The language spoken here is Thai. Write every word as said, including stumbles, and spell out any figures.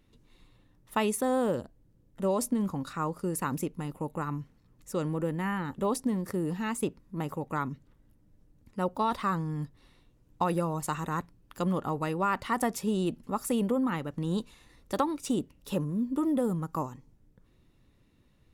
ไฟเซอร์โดสหนึ่งของเขาคือสามสิบไมโครกรัมส่วนโมเดอร์นาโดสหนึ่งคือห้าสิบไมโครกรัมแล้วก็ทางอย.สหรัฐกำหนดเอาไว้ว่าถ้าจะฉีดวัคซีนรุ่นใหม่แบบนี้จะต้องฉีดเข็มรุ่นเดิมมาก่อน